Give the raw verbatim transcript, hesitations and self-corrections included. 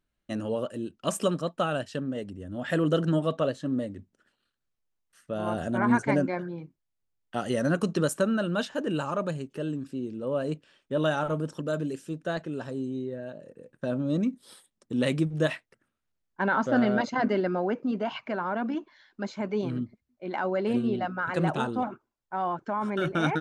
يعني هو ال- اصلا غطى على هشام ماجد، يعني هو حلو لدرجه ان هو غطى على هشام ماجد. هو فانا بصراحة بالنسبه كان لي، جميل. آه، يعني انا كنت بستنى المشهد اللي عربي هيتكلم فيه، اللي هو ايه، يلا يا عربي ادخل بقى بالافيه بتاعك اللي هي فاهماني، اللي هيجيب ضحك. انا ف اصلا المشهد اللي موتني ضحك العربي مشهدين. مم. الاولاني لما الحكام علقوه متعلق. طعم، اه طعم للآن.